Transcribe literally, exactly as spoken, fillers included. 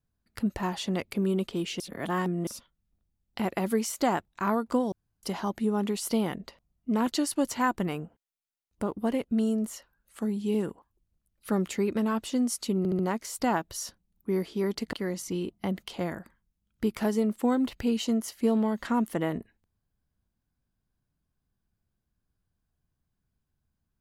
compassionate communication, and at every step, our goal is to help you understand not just what's happening, but what it means for you. From treatment options to next steps, we're here to accuracy and care, because informed patients feel more confident.